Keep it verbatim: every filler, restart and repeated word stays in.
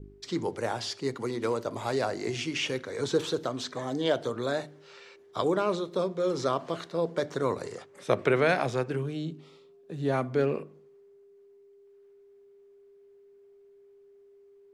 obrázky, jak oni jdou a tam hajá Ježíšek a Josef se tam sklání a tohle. A u nás do toho byl zápach toho petroleje. Za prvé a za druhý já byl